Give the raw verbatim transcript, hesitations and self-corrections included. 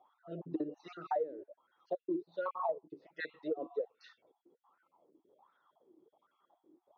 index higher. So we somehow defeated the object.